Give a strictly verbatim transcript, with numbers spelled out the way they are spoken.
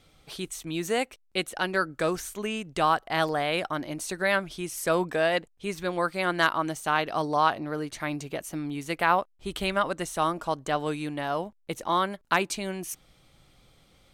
Heath's music. It's under ghostly dot L A on Instagram. He's so good. He's been working on that on the side a lot and really trying to get some music out. He came out with a song called Devil You Know. It's on iTunes.